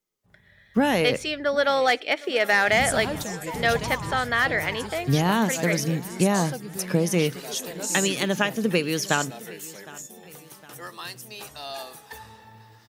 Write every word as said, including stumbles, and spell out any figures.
Right. They seemed a little, like, iffy about it, like, no tips on that or anything. Yeah, there was, yeah, it's crazy. I mean, and the fact that the baby was found. It reminds me of